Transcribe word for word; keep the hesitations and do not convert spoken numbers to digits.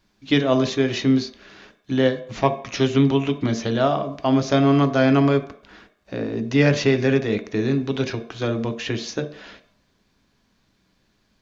Fikir alışverişimizle ufak bir çözüm bulduk mesela ama sen ona dayanamayıp e, diğer şeyleri de ekledin. Bu da çok güzel bir bakış açısı.